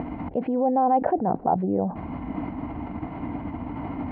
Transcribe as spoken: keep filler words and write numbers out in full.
If you were not, I could not love you.